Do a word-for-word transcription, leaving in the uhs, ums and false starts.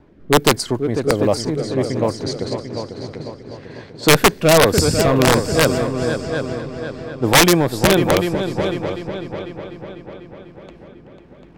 with its root mean square velocity sweeping out this distance. So if it travels some length L, the volume of Snell ball